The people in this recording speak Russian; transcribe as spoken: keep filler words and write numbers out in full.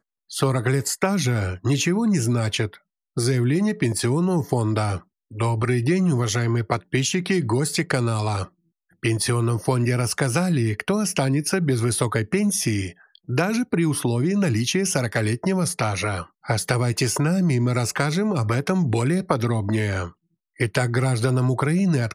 сорок лет стажа ничего не значат. Заявление Пенсионного фонда. Добрый день, уважаемые подписчики и гости канала. В Пенсионном фонде рассказали, кто останется без высокой пенсии, даже при условии наличия сорокалетнего стажа. Оставайтесь с нами, и мы расскажем об этом более подробнее. Итак, гражданам Украины